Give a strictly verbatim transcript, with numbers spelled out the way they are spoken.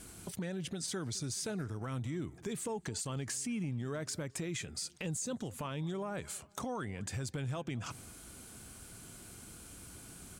Management services centered around you. They focus on exceeding your expectations and simplifying your life. Corient has been helping